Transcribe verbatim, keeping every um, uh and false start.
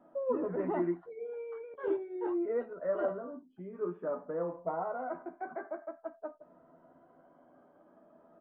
Uh, não tem aquele... Ela não tira o chapéu para...